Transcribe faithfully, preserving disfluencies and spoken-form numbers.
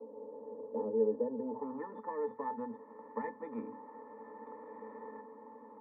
Now here is N B C News correspondent Frank McGee.